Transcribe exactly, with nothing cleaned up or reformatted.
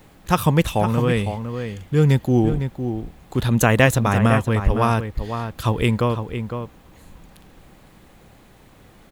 ถ้าเขาไม่ท้องนะเว้ยเรื่องเนี้ยกูกูทำใจได้สบายมากเลยเพราะว่าเขาเองก็